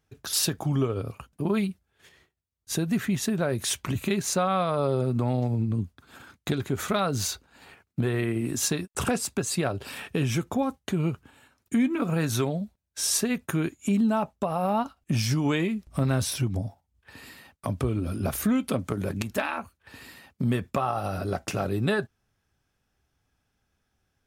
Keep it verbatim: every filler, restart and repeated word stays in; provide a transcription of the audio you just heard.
ses couleurs. Oui, c'est difficile à expliquer ça dans, dans quelques phrases, mais c'est très spécial. Et je crois qu'une raison, c'est qu'il n'a pas joué un instrument. Un peu la, la flûte, un peu la guitare, mais pas la clarinette.